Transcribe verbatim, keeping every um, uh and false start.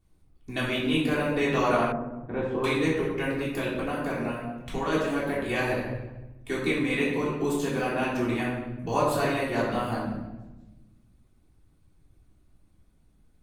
ਨਵੀਨੀਕਰਨ ਦੇ ਦੌਰਾਨ ਰਸੋਈ ਦੇ ਟੁੱਟਣ ਦੀ ਕਲਪਨਾ ਕਰਨਾ ਥੋੜ੍ਹਾ ਜਿਹਾ ਘਟੀਆ ਹੈ, ਕਿਉਂਕਿ ਮੇਰੇ ਕੋਲ ਉਸ ਜਗ੍ਹਾ ਨਾਲ ਜੁੜੀਆਂ ਬਹੁਤ ਸਾਰੀਆਂ ਯਾਦਾਂ ਹਨ।